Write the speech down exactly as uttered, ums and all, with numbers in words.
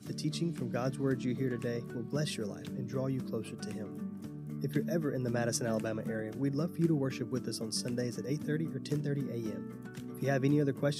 The teaching from God's Word you hear today will bless your life and draw you closer to Him. If you're ever in the Madison, Alabama area, we'd love for you to worship with us on Sundays at eight thirty or ten thirty a.m. If you have any other questions,